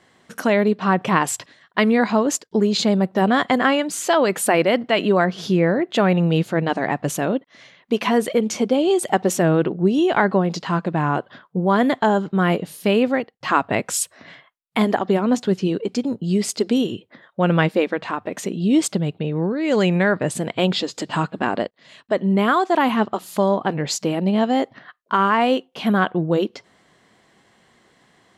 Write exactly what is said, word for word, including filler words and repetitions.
Clarity Podcast. I'm your host, Lee Shea McDonough, and I am so excited that you are here joining me for another episode, because in today's episode, we are going to talk about one of my favorite topics. And I'll be honest with you, it didn't used to be one of my favorite topics. It used to make me really nervous and anxious to talk about it. But now that I have a full understanding of it, I cannot wait